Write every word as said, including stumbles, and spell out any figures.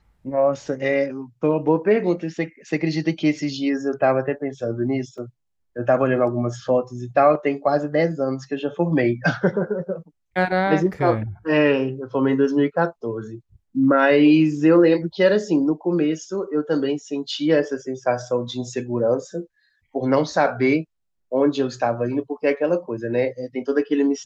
Nossa, é, foi uma boa pergunta. Você, você acredita que esses dias eu estava até pensando nisso? Eu estava olhando algumas fotos e tal, tem quase dez anos que eu já formei. Mas então, Caraca. é, eu formei em dois mil e quatorze. Mas eu lembro que era assim, no começo eu também sentia essa sensação de insegurança por não saber onde eu estava indo, porque é aquela coisa, né? É, tem todo aquele